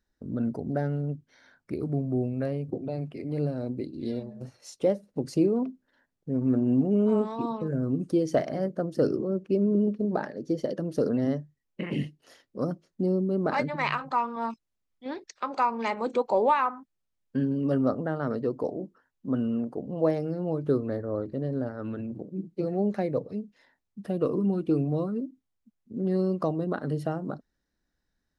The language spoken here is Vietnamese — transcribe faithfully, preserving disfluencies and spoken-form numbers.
Mình cũng đang kiểu buồn buồn đây, cũng đang kiểu như là bị ờ, Ừ. stress một xíu. Rồi mình Ờ. muốn kiểu như là muốn chia sẻ tâm sự, kiếm kiếm bạn để chia sẻ tâm sự nè. Ủa, như mấy Ơ bạn. nhưng mà ông còn ờ, ừ? Ông còn làm ở chỗ cũ không? Ừ, mình vẫn đang làm ở chỗ cũ. Mình cũng quen với môi trường này rồi cho nên là mình cũng chưa muốn thay đổi thay đổi cái môi trường mới. Như còn mấy bạn thì sao bạn?